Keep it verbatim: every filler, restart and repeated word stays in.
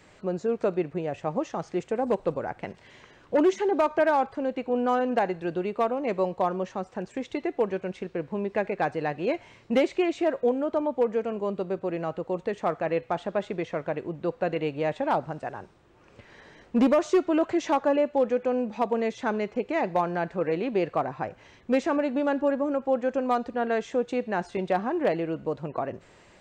মনজুর কবির ভূঁইয়া সহ সংশ্লিষ্টরা বক্তব্য রাখেন। অনুষ্ঠানে বক্তারা অর্থনৈতিক উন্নয়ন, দারিদ্র্য দূরীকরণ এবং কর্মসংস্থান সৃষ্টিতে পর্যটন শিল্পের ভূমিকাকে কাজে লাগিয়ে দেশকে এশিয়ার অন্যতম পর্যটন গন্তব্যে পরিণত করতে সরকারের পাশাপাশি বেসরকারি উদ্যোক্তাদের এগিয়ে আসার আহ্বান জানান। দিবসটি উপলক্ষে সকালে পর্যটন ভবনের সামনে থেকে এক বর্ণাঢ্য র্যালি বের করা হয়। বেসামরিক বিমান পরিবহন ও পর্যটন মন্ত্রণালয়ের সচিব নাসরিন জাহান র্যালির উদ্বোধন করেন।